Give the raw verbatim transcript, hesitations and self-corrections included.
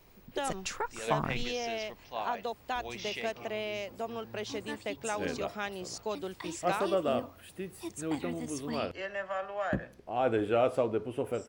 să fie adoptat de către domnul președinte Klaus Iohannis codul fiscal. Asta da, da. Știți, ne uităm în buzunar. E în evaluare. A, deja s-au depus oferte.